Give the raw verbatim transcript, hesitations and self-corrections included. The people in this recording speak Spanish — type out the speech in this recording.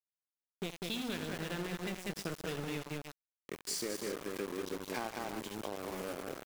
Y aquí verdaderamente se sorprendió. It said that there was a patent on uh,